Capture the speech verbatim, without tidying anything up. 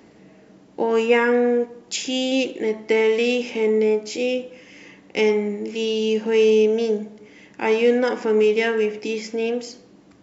Owyang Chi, Natalie Hennedige and Lee Huei Min. Are you not familiar with these names?